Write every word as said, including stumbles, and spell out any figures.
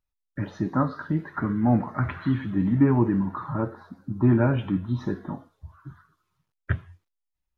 Elle s'est inscrite comme membre actif des libéraux-démocrates dès l'âge de dix-sept ans.